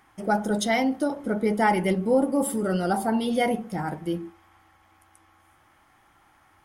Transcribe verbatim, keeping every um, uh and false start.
Nel Quattrocento proprietari del borgo furono la famiglia Riccardi.